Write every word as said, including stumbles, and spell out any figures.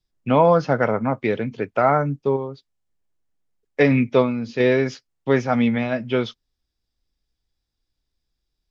No, se agarraron a piedra entre tantos. Entonces, pues a mí me da, yo